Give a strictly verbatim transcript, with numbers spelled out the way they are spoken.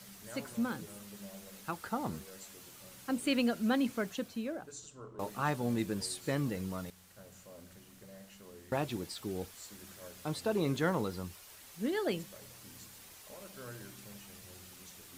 Six months. How come? I'm saving up money for a trip to Europe. Well, I've only been spending money. Graduate school. I'm studying journalism. Really?